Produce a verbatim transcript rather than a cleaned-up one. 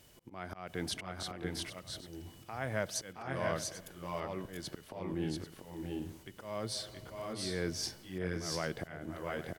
My heart instructs, my heart instructs me. I have set the Lord, set the Lord always before always me, before me, because because He is, He is my right hand, my right hand.